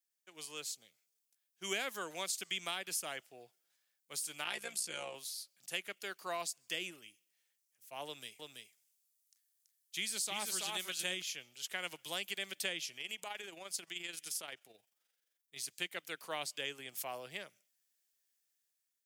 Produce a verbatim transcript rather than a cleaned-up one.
that was listening. Whoever wants to be my disciple must deny themselves and take up their cross daily and follow me. Follow me. Jesus, Jesus offers, offers an invitation, an, just kind of a blanket invitation. Anybody that wants to be his disciple needs to pick up their cross daily and follow him.